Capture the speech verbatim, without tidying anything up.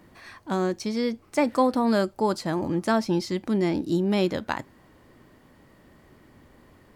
呃，其实在沟通的过程，我们造型师不能一昧的把